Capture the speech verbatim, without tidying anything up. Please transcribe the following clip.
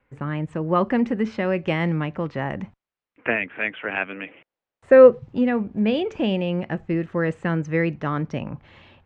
design. So welcome to the show again, Michael Judd. Thanks. Thanks for having me. So, you know, maintaining a food forest sounds very daunting.